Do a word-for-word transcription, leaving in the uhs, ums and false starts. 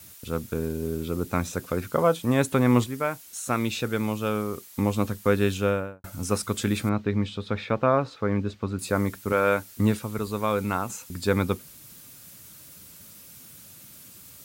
żeby, żeby tam się zakwalifikować. Nie jest to niemożliwe. Sami siebie może można tak powiedzieć, że zaskoczyliśmy na tych mistrzostwach świata swoimi dyspozycjami, które nie faworyzowały nas, gdzie my do